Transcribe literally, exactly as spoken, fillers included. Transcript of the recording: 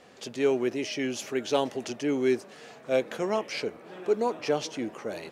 To deal with issues, for example, to do with uh, corruption, but not just Ukraine.